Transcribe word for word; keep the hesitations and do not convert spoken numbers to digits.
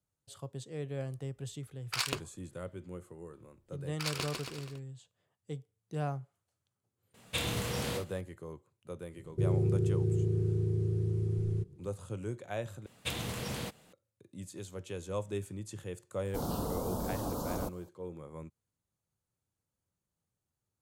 is eerder een depressief leven. Toch? Precies, daar heb je het mooi verwoord, man. Dat ik denk, denk dat dat het eerder is. Ik, ja. Dat denk ik ook. Dat denk ik ook. Ja, maar omdat je op... Omdat geluk eigenlijk iets is wat jij zelf definitie geeft, kan je er ook eigenlijk bijna nooit komen. Want